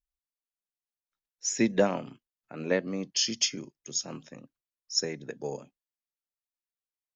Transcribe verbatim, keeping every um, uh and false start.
"Sit down, and let me treat you to something," said the boy.